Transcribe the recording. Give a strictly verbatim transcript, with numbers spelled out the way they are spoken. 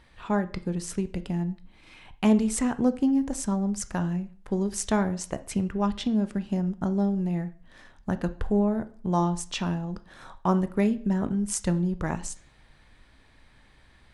hard to go to sleep again, and he sat looking at the solemn sky, full of stars that seemed watching over him alone there, like a poor, lost child on the great mountain's stony breast.